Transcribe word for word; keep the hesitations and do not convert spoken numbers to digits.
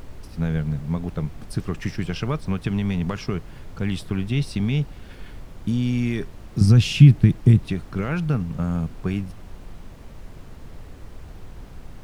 наверное, могу там в цифрах чуть-чуть ошибаться, но тем не менее большое количество людей, семей. И защиты этих граждан, по идее,